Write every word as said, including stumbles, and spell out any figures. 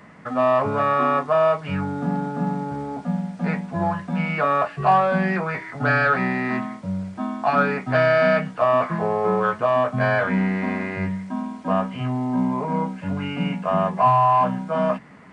I love you. It would be a stylish marriage. I can't afford a marriage, but you look sweet upon the